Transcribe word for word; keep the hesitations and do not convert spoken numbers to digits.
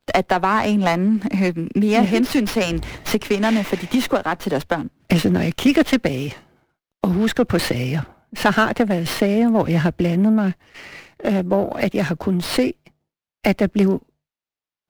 at der var en eller anden øh, mere ja. hensyntagen til kvinderne, fordi de skulle have ret til deres børn? Altså, når jeg kigger tilbage og husker på sager, så har det været sager, hvor jeg har blandet mig, øh, hvor at jeg har kunnet se, at der blev